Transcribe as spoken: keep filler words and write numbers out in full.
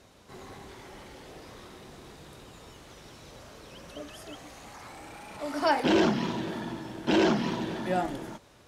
Oh god. Yeah.